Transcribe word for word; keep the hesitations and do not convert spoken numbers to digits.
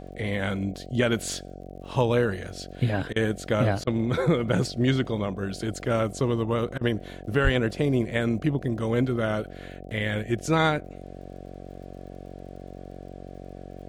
and yet it's hilarious. Yeah. It's got yeah. some of the best musical numbers. It's got some of the, I mean, very entertaining, and people can go into that, and it's not,